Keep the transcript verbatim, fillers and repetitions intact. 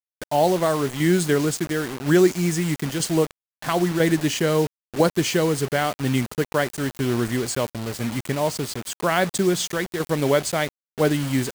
all of our reviews. They're listed there. Really easy. You can just look how we rated the show, what the show is about, and then you can click right through to the review itself and listen. You can also subscribe to us straight there from the website, whether you use